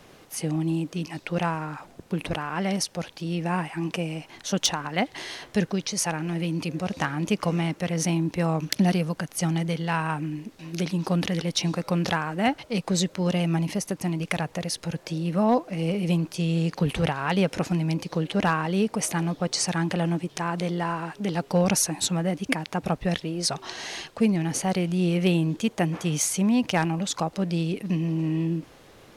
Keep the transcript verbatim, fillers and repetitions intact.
azioni di natura culturale, sportiva e anche sociale, per cui ci saranno eventi importanti come per esempio la rievocazione della, degli incontri delle cinque contrade e così pure manifestazioni di carattere sportivo, eventi culturali, approfondimenti culturali. Quest'anno poi ci sarà anche la novità della, della corsa, insomma, dedicata proprio al riso, quindi una serie di eventi tantissimi che hanno lo scopo di mh,